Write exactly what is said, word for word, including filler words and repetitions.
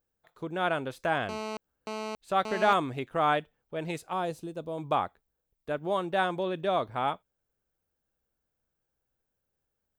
could not understand. "Sacre dam," he cried, when his eyes lit upon Buck. "That one damn bully dog, huh?"